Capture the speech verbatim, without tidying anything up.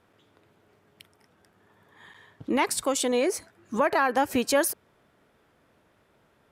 Next question is, what are the features